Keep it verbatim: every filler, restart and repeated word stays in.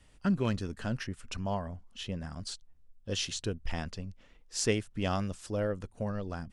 "I'm going to the country for tomorrow," she announced, as she stood panting, safe beyond the flare of the corner lamp